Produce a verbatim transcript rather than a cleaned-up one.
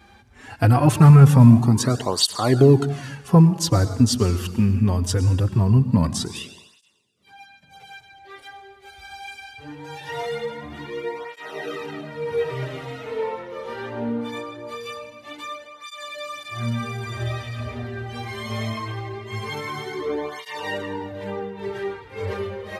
Eine Aufnahme vom Konzerthaus Freiburg vom zweiten zwölften neunzehnhundertneunundneunzig.